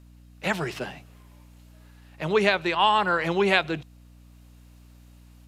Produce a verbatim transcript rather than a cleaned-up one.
Everything. And we have the honor and we have the